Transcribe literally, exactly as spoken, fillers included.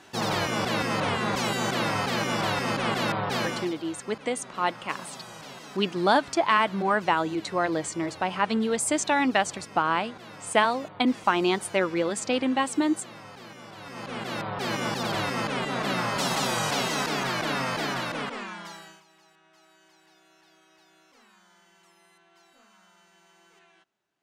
Opportunities with this podcast. We'd love to add more value to our listeners by having you assist our investors buy, sell, and finance their real estate investments.